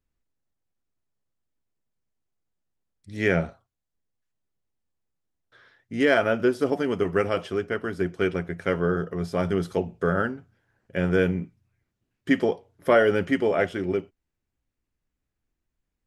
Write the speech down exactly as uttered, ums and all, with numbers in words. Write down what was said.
Yeah. Yeah, and then there's the whole thing with the Red Hot Chili Peppers. They played like a cover of a song that was called Burn, and then people fire, and then people actually lip